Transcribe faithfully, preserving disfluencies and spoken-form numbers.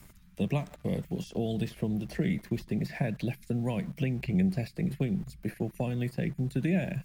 The blackbird was all this from the tree, twisting its head left and right, blinking and testing its wings, before finally taking to the air.